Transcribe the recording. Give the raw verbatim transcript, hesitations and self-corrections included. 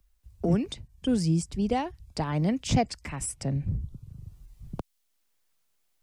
Und du siehst wieder deinen Chatkasten.